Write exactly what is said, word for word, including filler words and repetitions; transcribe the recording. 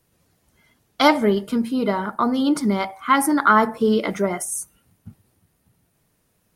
Every computer on the Internet has an I P address.